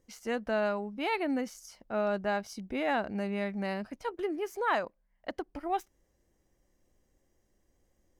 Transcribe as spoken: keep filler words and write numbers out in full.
То есть это уверенность, э, да, в себе, наверное. Хотя, блин, не знаю. Это просто